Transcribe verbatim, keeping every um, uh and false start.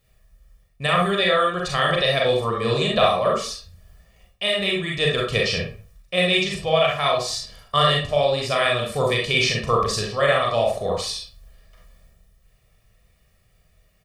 Now here they are in retirement. They have over a million dollars, and they redid their kitchen. And they just bought a house on in Pawleys Island for vacation purposes, right on a golf course.